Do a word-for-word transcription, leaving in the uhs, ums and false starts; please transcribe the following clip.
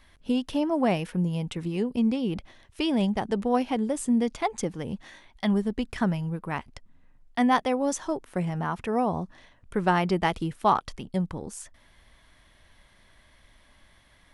He came away from the interview, indeed, feeling that the boy had listened attentively and with a becoming regret, and that there was hope for him after all, provided that he fought the impulse.